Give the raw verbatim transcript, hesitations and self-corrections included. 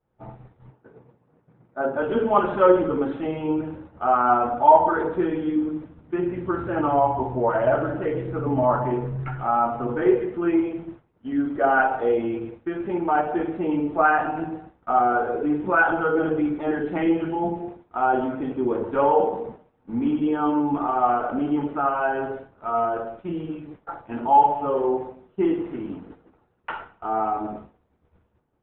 I, I just want to show you the machine. Uh, offer it to you fifty percent off before I ever take it to the market. Uh, so basically, you've got a fifteen by fifteen platen. Uh, these platens are going to be interchangeable. Uh, you can do adult, medium, uh, medium size uh, tees, and also kid tees. Um,